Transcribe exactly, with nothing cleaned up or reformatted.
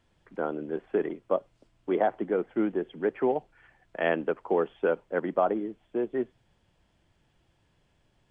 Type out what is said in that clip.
done in this city. But we have to go through this ritual, and of course, uh, everybody is, is, is